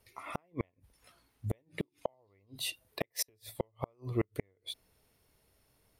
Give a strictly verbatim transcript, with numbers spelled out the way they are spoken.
Hyman went to Orange, Texas for hull repairs.